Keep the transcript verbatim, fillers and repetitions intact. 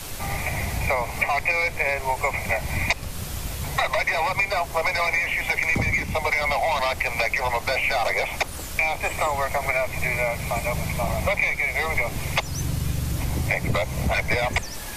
So I'll do it and we'll go from there. All right, bud. Yeah, let me know. Let me know any issues. If you need me to get somebody on the horn, I can uh, give them a best shot, I guess. Yeah, if this don't work, I'm going to have to do that and find out what's going on. Okay, good. Here we go. Thanks, bud. All right, yeah.